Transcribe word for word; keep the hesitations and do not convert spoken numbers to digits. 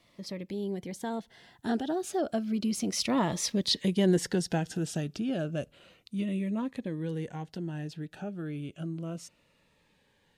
sort of being with yourself, um, but also of reducing stress, which again, this goes back to this idea that, you know, you're not going to really optimize recovery unless